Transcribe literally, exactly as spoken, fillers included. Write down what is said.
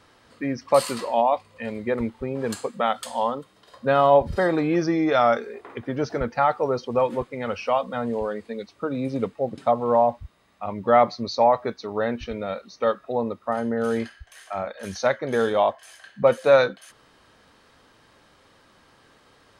these clutches off and get them cleaned and put back on. Now, fairly easy. Uh, if you're just going to tackle this without looking at a shop manual or anything, it's pretty easy to pull the cover off, um, grab some sockets, a wrench, and uh, start pulling the primary uh, and secondary off. But uh,